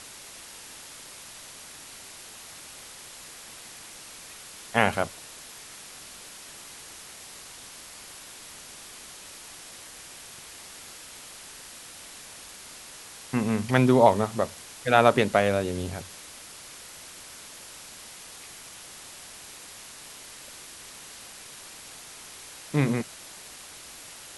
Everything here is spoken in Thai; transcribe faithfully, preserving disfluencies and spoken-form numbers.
อ่าครับอืมอืมมันดูออกเนาะแบบเวลาเราเปลี่ยนไปอะไรอย่างนี้ครับอืมอืม